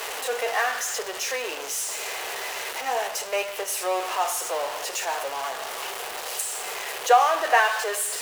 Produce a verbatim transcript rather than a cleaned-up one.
took an axe to the trees to make this road possible to travel on. John the Baptist